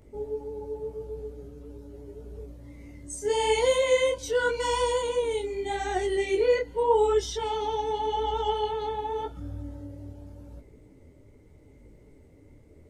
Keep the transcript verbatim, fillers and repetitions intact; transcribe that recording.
Seçmenleri puşa